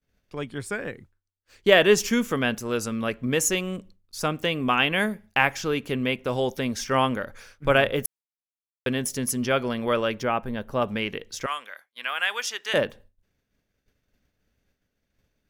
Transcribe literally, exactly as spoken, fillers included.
like you're saying. Yeah, it is true for mentalism. Like missing something minor actually can make the whole thing stronger. But I, it's an instance in juggling where like dropping a club made it stronger, you know, and I wish it did.